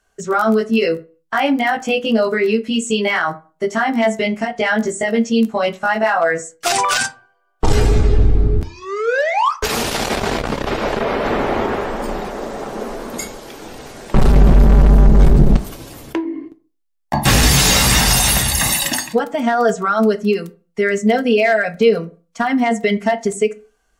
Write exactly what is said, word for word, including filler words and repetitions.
is wrong with you? I am now taking over U P C now. The time has been cut down to seventeen point five hours. What the hell is wrong with you? There is no the error of doom. Time has been cut to six.